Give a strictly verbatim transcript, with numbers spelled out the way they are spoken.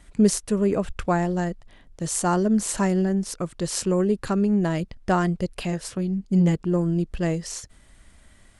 mystery of twilight, the solemn silence of the slowly coming night dawned at Catherine in that lonely place.